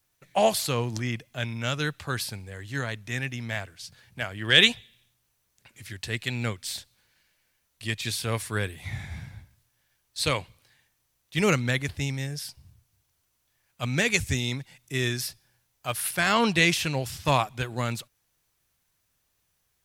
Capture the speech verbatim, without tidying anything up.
Also lead another person there. Your identity matters. Now, you ready? If you're taking notes, get yourself ready. So, do you know what a mega theme is? A mega theme is a foundational thought that runs